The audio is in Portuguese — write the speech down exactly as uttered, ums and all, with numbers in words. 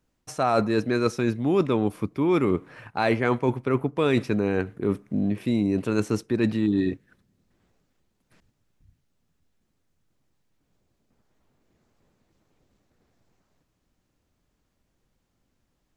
passado e as minhas ações mudam o futuro, aí já é um pouco preocupante, né? Eu, enfim, entro nessa aspira de.